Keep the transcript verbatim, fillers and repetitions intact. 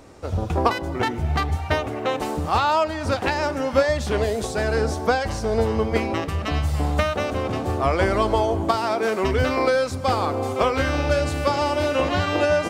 All this aggravation ain't satisfaction to me. A little more bite and a little less spark, a little less fun and a little less